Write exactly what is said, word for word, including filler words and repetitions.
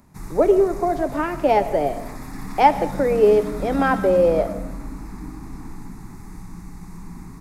Where do you record your podcast at? At the crib, in my bed.